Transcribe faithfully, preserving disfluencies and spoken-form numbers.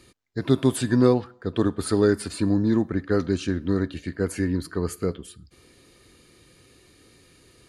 Это тот сигнал, который посылается всему миру при каждой очередной ратификации римского статуса.